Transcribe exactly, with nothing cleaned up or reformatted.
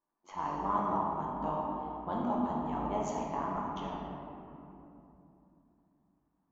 柴灣樂民道，搵個朋友一齊打麻將